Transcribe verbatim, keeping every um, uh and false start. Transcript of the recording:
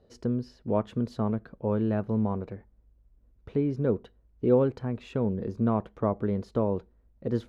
Systems Watchman Sonic oil level monitor. Please note, the oil tank shown is not properly installed. It is